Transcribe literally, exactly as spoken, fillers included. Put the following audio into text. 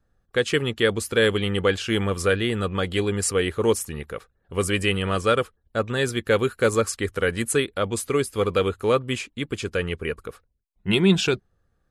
Кочевники обустраивали небольшие мавзолеи над могилами своих родственников. Возведение мазаров – одна из вековых казахских традиций обустройства родовых кладбищ и почитания предков. Не меньше